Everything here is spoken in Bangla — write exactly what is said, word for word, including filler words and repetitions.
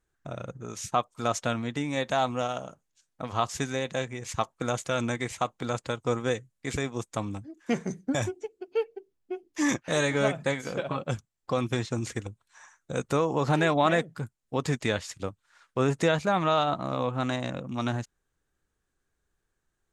সাব ক্লাস্টার মিটিং, এটা আমরা ভাবছি যে এটা কি সাব ক্লাস্টার নাকি সাব প্লাস্টার করবে, কিছুই বুঝতাম না। এরকম একটা আচ্ছা। কনফিউশন ছিল। তো ওখানে হ্যাঁ। অনেক অতিথি আসছিল। অতিথি আসলে আমরা আহ, ওখানে মনে হয়